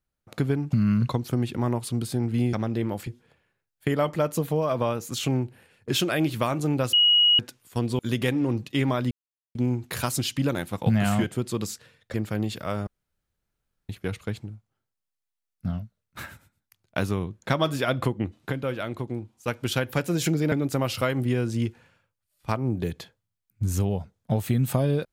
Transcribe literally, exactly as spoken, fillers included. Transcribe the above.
abgewinnen. Mhm. Kommt für mich immer noch so ein bisschen wie, kann man dem auf Fehlerplatz so vor, aber es ist schon, ist schon eigentlich Wahnsinn, dass von so Legenden und ehemaligen krassen Spielern einfach auch ja. geführt wird, so das auf jeden Fall nicht, äh, nicht widersprechen. Ja. Also kann man sich angucken, könnt ihr euch angucken, sagt Bescheid. Falls ihr sie schon gesehen habt, uns ja mal schreiben, wie ihr sie fandet. So, auf jeden Fall